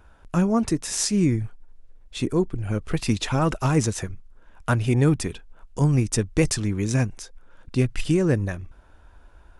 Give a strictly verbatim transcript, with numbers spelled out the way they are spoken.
I wanted to see you." She opened her pretty child eyes at him, and he noted, only to bitterly resent, the appeal in them.